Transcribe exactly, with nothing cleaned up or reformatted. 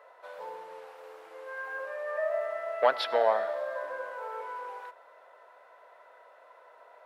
Once more.